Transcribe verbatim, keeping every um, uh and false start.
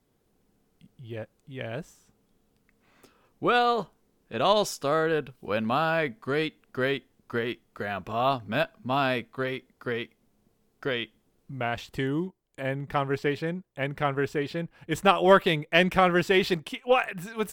Yeah, yes? Well, it all started when my great-great-great-grandpa met my great-great-great... Mash two, end conversation, end conversation. It's not working, end conversation. What? What's...